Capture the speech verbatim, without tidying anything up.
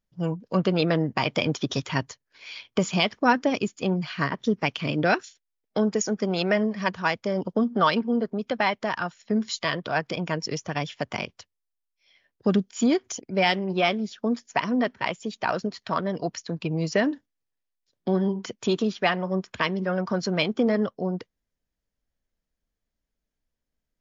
Unternehmen weiterentwickelt hat. Das Headquarter ist in Hartl bei Keindorf und das Unternehmen hat heute rund neunhundert Mitarbeiter auf fünf Standorte in ganz Österreich verteilt. Produziert werden jährlich rund zweihundertdreißigtausend Tonnen Obst und Gemüse und täglich werden rund drei Millionen Konsumentinnen und